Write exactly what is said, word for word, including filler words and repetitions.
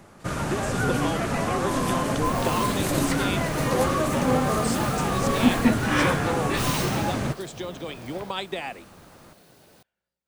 This is the moment. Dominating this game. Chris Jones going, "You're my daddy."